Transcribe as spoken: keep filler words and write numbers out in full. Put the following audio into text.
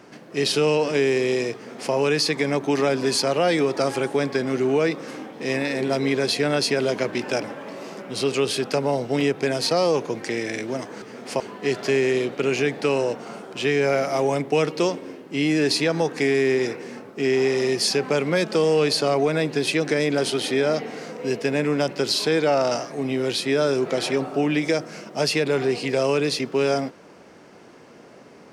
Eso eh, favorece que no ocurra el desarraigo tan frecuente en Uruguay en, en la migración hacia la capital. Nosotros estamos muy esperanzados con que bueno, este proyecto llegue a buen puerto y decíamos que eh, se permite toda esa buena intención que hay en la sociedad de tener una tercera universidad de educación pública hacia los legisladores y puedan